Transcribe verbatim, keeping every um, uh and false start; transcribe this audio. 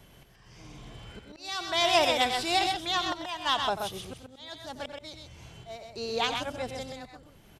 Μια μέρα εργασίας, μια μέρα ανάπαυσης. Σημαίνει ότι θα πρέπει ε, οι άνθρωποι αυτοί να έχουν